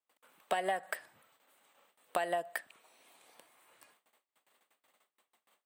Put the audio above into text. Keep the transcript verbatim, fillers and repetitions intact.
पलक पलक।